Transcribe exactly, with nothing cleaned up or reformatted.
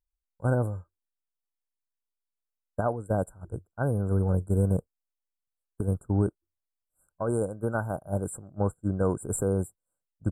Whatever. That was that topic. I didn't really want to get in it. Get into it. Oh yeah, and then I had added some more few notes. It says, do